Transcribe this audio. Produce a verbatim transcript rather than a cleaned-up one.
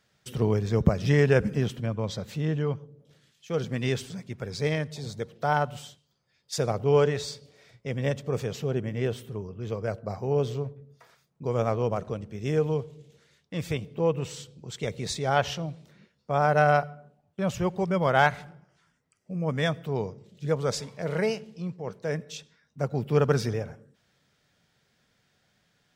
Ministro Eliseu Padilha, ministro Mendonça Filho, senhores ministros aqui presentes, deputados, senadores, eminente professor e ministro Luiz Alberto Barroso, governador Marconi Perillo, enfim, todos os que aqui se acham, para, penso eu, comemorar um momento, digamos assim, re-importante da cultura brasileira.